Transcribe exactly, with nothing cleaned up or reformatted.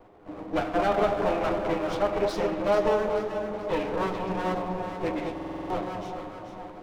las palabras con las que nos ha presentado el rostro de Dios.